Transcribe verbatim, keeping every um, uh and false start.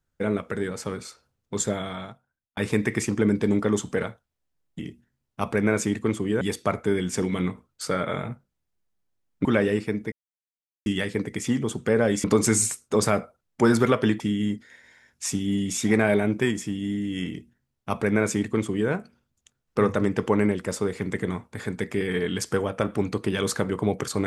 superan la pérdida, ¿sabes? O sea, hay gente que simplemente nunca lo supera y aprenden a seguir con su vida y es parte del ser humano. O sea, y hay gente y hay gente que sí lo supera y sí. Entonces, o sea, puedes ver la película y si siguen adelante y si aprenden a seguir con su vida, pero también te ponen el caso de gente que no, de gente que les pegó a tal punto que ya los cambió como persona.